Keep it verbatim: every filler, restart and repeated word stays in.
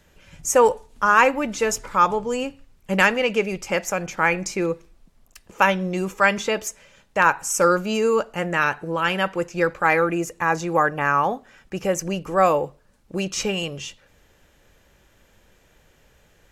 So I would just probably, and I'm going to give you tips on trying to find new friendships that serve you and that line up with your priorities as you are now, because we grow, we change.